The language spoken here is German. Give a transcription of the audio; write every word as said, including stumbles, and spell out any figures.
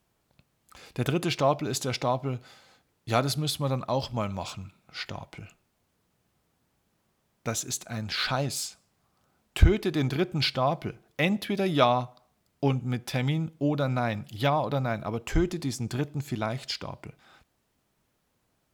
Der dritte Stapel ist der Stapel, ja, das müssen wir dann auch mal machen, Stapel. Das ist ein Scheiß. Töte den dritten Stapel. Entweder ja und mit Termin oder nein. Ja oder nein, aber töte diesen dritten Vielleicht-Stapel.